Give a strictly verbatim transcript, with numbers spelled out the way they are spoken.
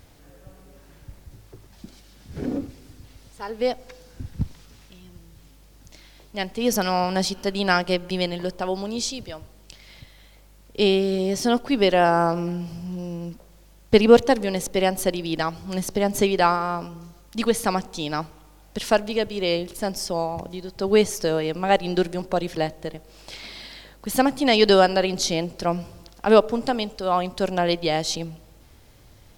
Salve. Niente, io sono una cittadina che vive nell'ottavo municipio e sono qui per, um, per riportarvi un'esperienza di vita, un'esperienza di vita di questa mattina, per farvi capire il senso di tutto questo e magari indurvi un po' a riflettere. Questa mattina io dovevo andare in centro, avevo appuntamento intorno alle dieci.